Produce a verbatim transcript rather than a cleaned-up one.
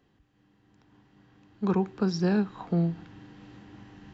группа зе ху